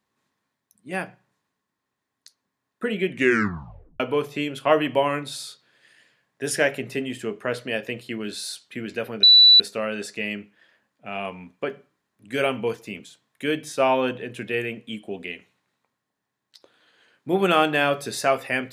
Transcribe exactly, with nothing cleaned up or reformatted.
yeah, pretty good game by both teams. Harvey Barnes, this guy continues to impress me. I think he was he was definitely the star of this game. Um, but good on both teams. Good, solid, entertaining, equal game. Moving on now to Southampton